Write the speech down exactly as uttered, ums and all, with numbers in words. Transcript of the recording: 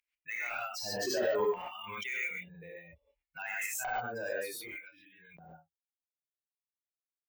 내가 잘지라도 마음은 깨어 있는데 나의 사랑자의 소리가 들리는가.